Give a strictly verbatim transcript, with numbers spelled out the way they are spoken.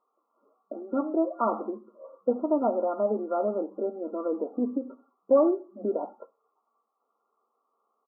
El nombre Albrecht es un anagrama derivado del premio Nobel de Física Paul Dirac.